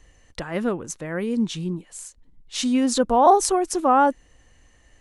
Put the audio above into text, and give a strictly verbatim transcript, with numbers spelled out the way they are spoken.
Diva was very ingenious. She used up all sorts of odds